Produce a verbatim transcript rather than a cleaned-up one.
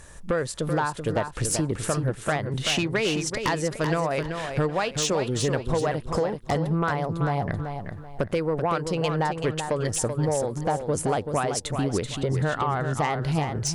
burst of laughter that proceeded from her friend. She raised, as if annoyed, her white shoulders in a poetical and mild manner, but they were wanting in that richfulness of mold that was likewise to be wished in her arms and hands.